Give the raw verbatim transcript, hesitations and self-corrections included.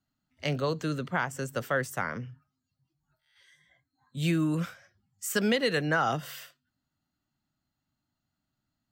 and go through the process the first time. You submitted enough